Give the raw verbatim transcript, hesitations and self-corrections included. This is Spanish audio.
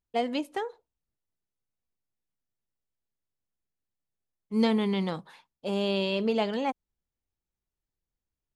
¿La has visto? No, no, no, no. Eh, Milagro en la...